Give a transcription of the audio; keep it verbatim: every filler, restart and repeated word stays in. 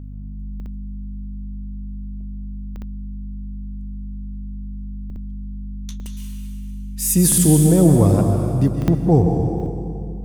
Sísọ mẹ́wàá di púpọ̀.